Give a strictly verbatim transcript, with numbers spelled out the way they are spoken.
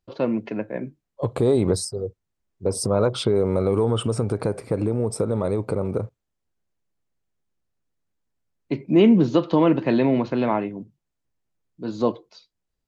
اكتر من كده، فاهم؟ اوكي، بس بس مالكش ما لو مش مثلا تك- تكلمه وتسلم عليه والكلام ده. اتنين بالظبط هما اللي بكلمهم واسلم عليهم. بالظبط.